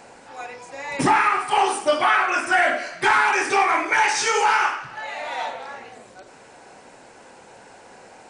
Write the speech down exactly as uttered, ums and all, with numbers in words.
Proud folks, the Bible says, God is going to mess you up.